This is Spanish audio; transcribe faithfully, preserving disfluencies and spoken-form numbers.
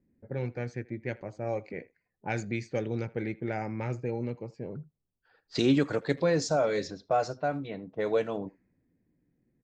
Preguntar si a ti te ha pasado que has visto alguna película más de una ocasión. Sí, yo creo que pues a veces pasa también que bueno,